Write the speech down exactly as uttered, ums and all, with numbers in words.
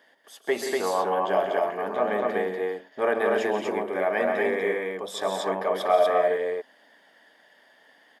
spesso a mangiare, fondamentalmente non renderci conto che veramente possiamo poi causare